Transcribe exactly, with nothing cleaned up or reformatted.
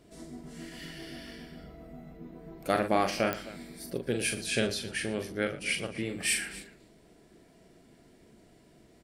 Karwasze. sto pięćdziesiąt tysięcy musimy zbierać, napijmy się.